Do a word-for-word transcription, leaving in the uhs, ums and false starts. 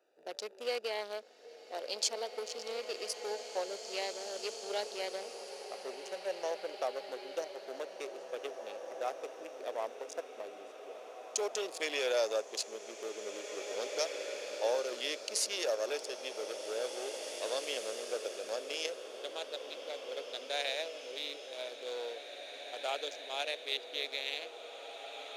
Budget दिया गया है और इंशाल्लाह कोशिश है कि इसको फॉलो किया जाए और ये पूरा किया जाए। अपोजिशन रहनुमाओं के मुताबिक मौजूदा हुकूमत के इस बजट ने आज़ाद कश्मीर की आवाम को सख्त मायूस किया। टोटल फेलियर है आज़ाद कश्मीर की हुकूमत का और ये किसी हवाले से भी बजट जो है वो अवामी अमन का तर्जुमान नहीं है। जमा तकनीक का गोरखधंधा है, वही जो अदाद व शुमार है पेश किए गए हैं